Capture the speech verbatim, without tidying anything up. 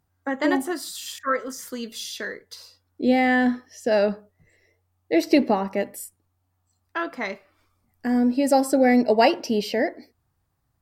But then yeah. It's a short sleeve shirt. Yeah, so there's two pockets. Okay. Um, he was also wearing a white t-shirt.